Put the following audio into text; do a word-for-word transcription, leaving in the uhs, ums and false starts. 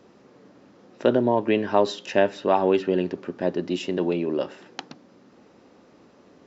Furthermore, greenhouse chefs are always willing to prepare the dish in the way you love.